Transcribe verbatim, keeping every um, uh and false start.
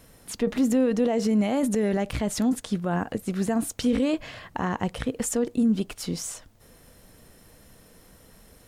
Un petit peu plus de, de la genèse, de la création, ce qui, va, ce qui vous a inspiré à, à créer Sol Invictus.